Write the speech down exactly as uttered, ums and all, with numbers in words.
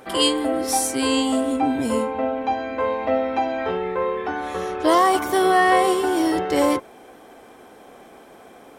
You see me like the way you did.